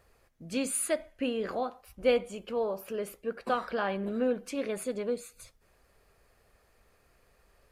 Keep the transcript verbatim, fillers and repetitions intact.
dix-sept pirates dédicacent le spectacle à une multirécidiviste.